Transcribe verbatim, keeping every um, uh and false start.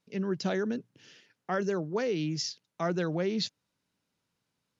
in retirement? Are there ways, are there ways